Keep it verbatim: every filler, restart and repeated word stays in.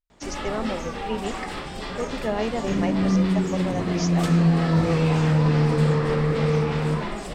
Sistema monoclínic, tot i que gairebé mai presenta forma de cristall.